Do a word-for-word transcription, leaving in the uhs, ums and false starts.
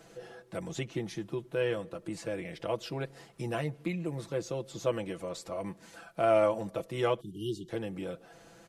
der Musikinstitute und der bisherigen Staatsschule in ein Bildungsressort zusammengefasst haben. Und auf die Art und Weise können wir